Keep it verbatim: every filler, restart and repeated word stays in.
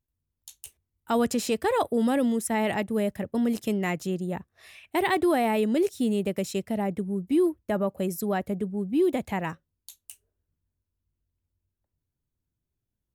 A wace shekara Umaru Musa Yar'adua ya karɓi mulkin Najeriya? Yar'adua ya yi mulki ne daga shekara dubu biyu da bakwai zuwa ta dubu biyu da tara.